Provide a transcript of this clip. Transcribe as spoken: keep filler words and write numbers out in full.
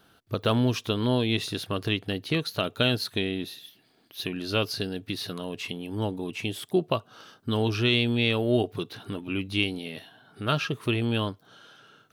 Потому что, ну, если смотреть на текст, аккаинская цивилизация написана очень немного, очень скупо, но уже имея опыт наблюдения наших времен,